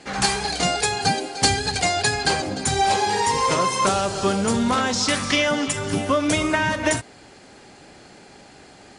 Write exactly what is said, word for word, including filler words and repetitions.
تاستا په نوم عاشق یم په مینا د